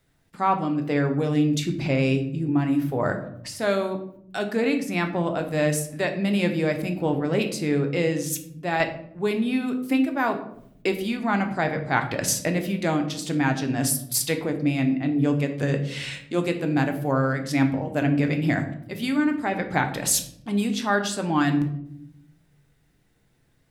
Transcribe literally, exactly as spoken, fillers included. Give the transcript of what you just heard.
problem that they're willing to pay you money for. So a good example of this that many of you I think will relate to is that when you think about if you run a private practice, and if you don't, just imagine this, stick with me and, and you'll get the you'll get the metaphor or example that I'm giving here. If you run a private practice and you charge someone